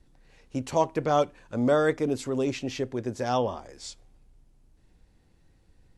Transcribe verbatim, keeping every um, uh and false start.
He talked about America and its relationship with its allies.